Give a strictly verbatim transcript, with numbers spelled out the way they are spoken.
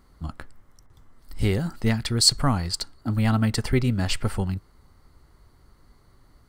Look. Here, the actor is surprised, and we animate a three D mesh performing